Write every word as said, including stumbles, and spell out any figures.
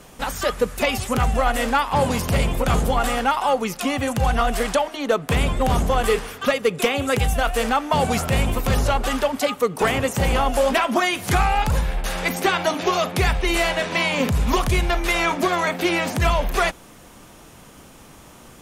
I set the pace when I'm running, I always take what I want and I always give it one hundred. Don't need a bank, no I'm funded. Play the game like it's nothing, I'm always thankful for something. Don't take for granted, stay humble. Now wake up, it's time to look at the enemy. Look in the mirror if he is no friend.